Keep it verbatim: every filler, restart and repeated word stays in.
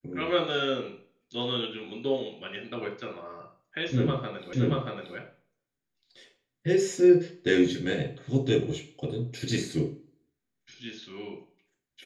음. 그러면은 너는 요즘 운동 많이 한다고 했잖아. 헬스만 음. 하는 거야? 헬스만 음. 하는 거야? 헬스 내 요즘에 그것도 해보고 싶거든. 주짓수. 주짓수.